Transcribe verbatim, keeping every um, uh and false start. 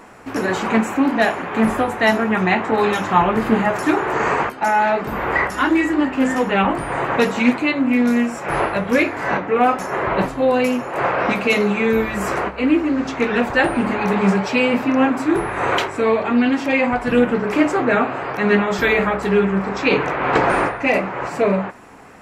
so that you can still that can still stand on your mat or your towel if you have to. Uh, I'm using a kettlebell, but you can use a brick, a block, a toy. You can use anything that you can lift up. You can even use a chair if you want to. So I'm going to show you how to do it with the kettlebell, and then I'll show you how to do it with the chair. Okay, so